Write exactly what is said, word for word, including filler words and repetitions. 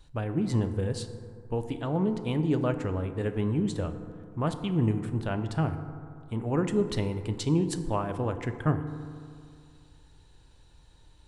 By reason of this, both the element and the electrolyte that have been used up must be renewed from time to time in order to obtain a continued supply of electric current.